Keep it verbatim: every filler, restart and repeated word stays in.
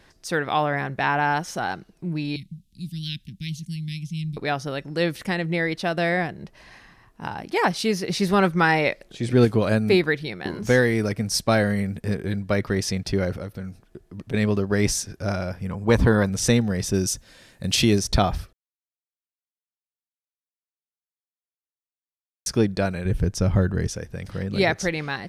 sort of all around badass. Um, we overlapped at Bicycling Magazine, but we also like lived kind of near each other. And uh, yeah, she's she's one of my she's really cool and favorite humans. Very like inspiring in, in bike racing too. I've I've been been able to race uh, you know with her in the same races, and she is tough. Basically done it if it's a hard race, I think, right? Like yeah, pretty much.